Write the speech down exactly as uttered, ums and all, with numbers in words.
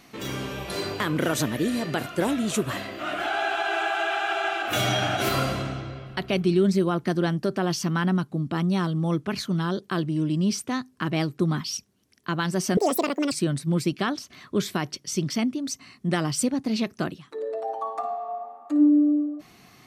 Amb Rosa Maria Bertrol i Jubal. Aquest dilluns, igual que durant tota la setmana, m'acompanya al molt personal el violinista Abel Tomàs. Abans de sentir les seves recomanacions musicals, us faig cinc cèntims de la seva trajectòria.